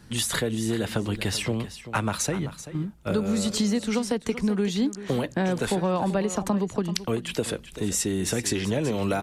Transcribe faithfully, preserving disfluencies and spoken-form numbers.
industrialiser la fabrication à Marseille. Mmh. Euh, Donc vous utilisez toujours cette technologie ouais, euh, pour euh, emballer certains de vos produits. Oui, tout à fait. Et c'est, c'est vrai que c'est génial et on l'a